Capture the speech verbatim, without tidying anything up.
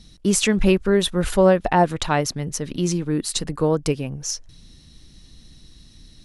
Eastern papers were full of advertisements of easy routes to the gold diggings.